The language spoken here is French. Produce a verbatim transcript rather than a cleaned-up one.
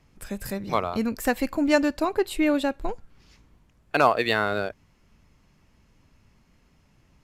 Très très bien. Voilà. Et donc ça fait combien de temps que tu es au Japon? Alors, eh bien...